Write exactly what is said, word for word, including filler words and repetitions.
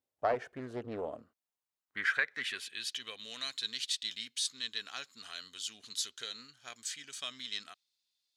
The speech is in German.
Beispiel Senioren. Wie schrecklich es ist, über Monate nicht die Liebsten in den Altenheimen besuchen zu können, haben viele Familien